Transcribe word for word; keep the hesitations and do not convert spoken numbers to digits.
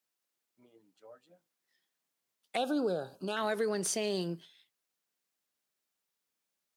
You mean in Georgia? Everywhere. Now everyone's saying